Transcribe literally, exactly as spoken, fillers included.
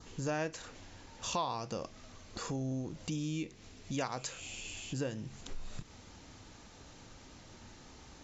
that hard to diet then.